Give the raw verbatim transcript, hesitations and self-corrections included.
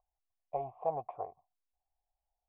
asymmetry.